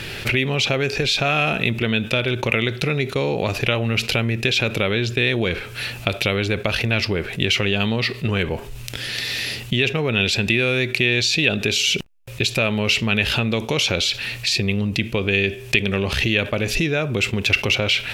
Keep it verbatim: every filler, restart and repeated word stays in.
Recurrimos a veces a implementar el correo electrónico o hacer algunos trámites a través de web, a través de páginas web, y eso le llamamos nuevo. Y es nuevo en el sentido de que sí, antes estábamos manejando cosas sin ningún tipo de tecnología parecida, pues muchas cosas